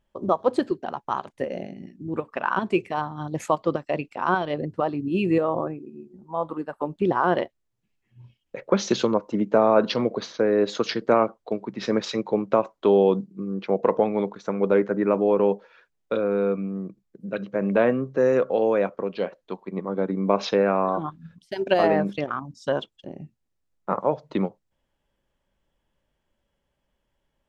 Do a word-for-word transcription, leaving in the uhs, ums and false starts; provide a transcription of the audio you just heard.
Dopo c'è tutta la parte burocratica, le foto da caricare, eventuali video, i moduli da compilare. E queste sono attività, diciamo, queste società con cui ti sei messa in contatto, mh, diciamo, propongono questa modalità di lavoro ehm, da dipendente o è a progetto, quindi magari in base a, No, sempre alle... freelancer, sì. Ah, ottimo.